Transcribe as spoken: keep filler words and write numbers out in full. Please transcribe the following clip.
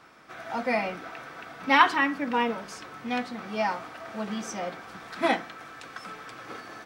Okay, now time for vitals. Now time, yeah, what he said.